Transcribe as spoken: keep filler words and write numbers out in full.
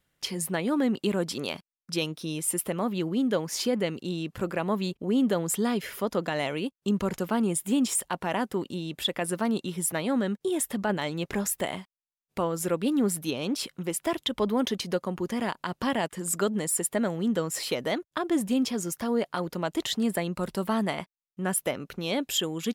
znajomym i rodzinie. Dzięki systemowi Windows siedem i programowi Windows Live Photo Gallery importowanie zdjęć z aparatu i przekazywanie ich znajomym jest banalnie proste. Po zrobieniu zdjęć wystarczy podłączyć do komputera aparat zgodny z systemem Windows siedem, aby zdjęcia zostały automatycznie zaimportowane. Następnie przy użyciu